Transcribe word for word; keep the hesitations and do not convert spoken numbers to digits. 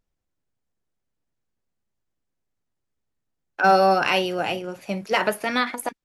اه ايوه ايوه فهمت. لا بس انا حاسه